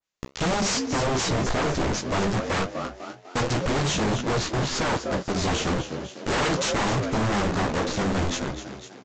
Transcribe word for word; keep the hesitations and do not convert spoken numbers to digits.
Hence, there was some confidence by the fact that the patient was himself a physician, very strong in medical observation.